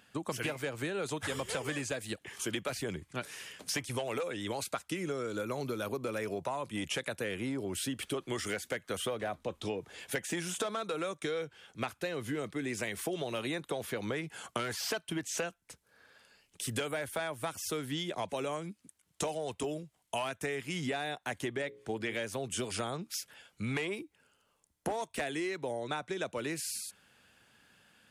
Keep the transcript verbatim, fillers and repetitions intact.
Comme c'est Pierre les... Verville, eux autres, ils aiment observer les avions. C'est des passionnés. Ouais. C'est qu'ils vont là, ils vont se parquer là, le long de la route de l'aéroport, puis ils checkent atterrir aussi, puis tout. Moi, je respecte ça, regarde, pas de trouble. Fait que c'est justement de là que Martin a vu un peu les infos, mais on n'a rien de confirmé. Un sept huit sept qui devait faire Varsovie en Pologne, Toronto, a atterri hier à Québec pour des raisons d'urgence, mais pas calibre. On a appelé la police.